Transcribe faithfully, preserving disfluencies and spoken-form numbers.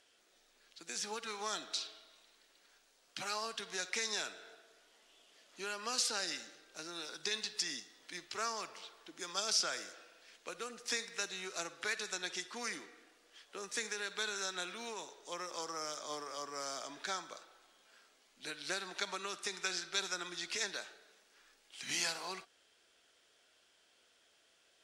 So this is what we want. Proud to be a Kenyan. You're a Maasai as an identity. Be proud to be a Maasai. But don't think that you are better than a Kikuyu. Don't think that you're better than a Luo or, or, or, or a Mkamba. Let, let Mkamba not think that is better than a Mijikenda. We are all